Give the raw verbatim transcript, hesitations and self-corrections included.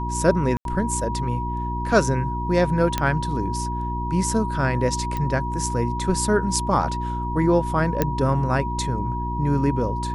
Suddenly the prince said to me, "Cousin, we have no time to lose. Be so kind as to conduct this lady to a certain spot where you will find a dome-like tomb, newly built.